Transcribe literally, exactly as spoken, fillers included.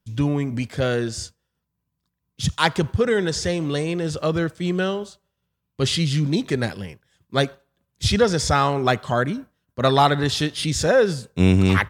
doing because I could put her in the same lane as other females, but she's unique in that lane. Like, she doesn't sound like Cardi, but a lot of the shit she says, mm-hmm. I